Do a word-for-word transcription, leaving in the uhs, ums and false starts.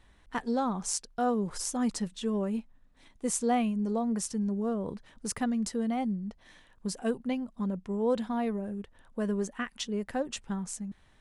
At last, oh, sight of joy! This lane, the longest in the world, was coming to an end, was opening on a broad high road where there was actually a coach passing.